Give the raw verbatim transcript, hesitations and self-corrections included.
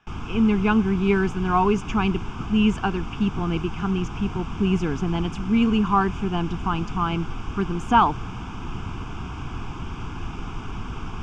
in their younger years, and they're always trying to please other people, and they become these people pleasers, and then it's really hard for them to find time for themselves.